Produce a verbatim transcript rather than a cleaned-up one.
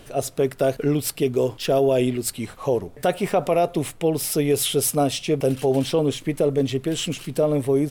aspektach ludzkiego ciała i ludzkich chorób. Takich aparatów w Polsce jest szesnaście. Ten połączony szpital będzie pierwszym szpitalem województwa